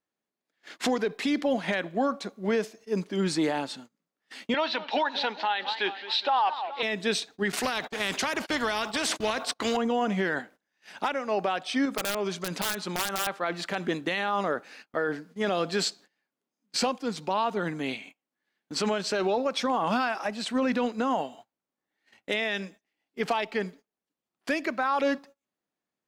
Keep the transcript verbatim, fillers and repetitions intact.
For the people had worked with enthusiasm. You know, it's important sometimes to stop and just reflect and try to figure out just what's going on here. I don't know about you, but I know there's been times in my life where I've just kind of been down or, or you know, just something's bothering me. And someone said, well, what's wrong? I, I just really don't know. And if I can think about it